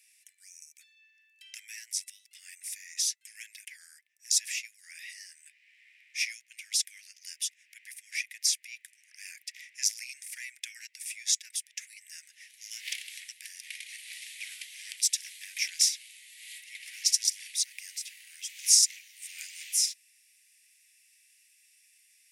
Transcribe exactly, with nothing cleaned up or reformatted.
The robe. The man's vulpine face grinned at her as if she were a hen. She opened her scarlet lips, but before she could speak or act, his lean frame darted the few steps between them, leapt on the bed, and pinned her arms to the mattress. He pressed his lips against hers with subtle violence.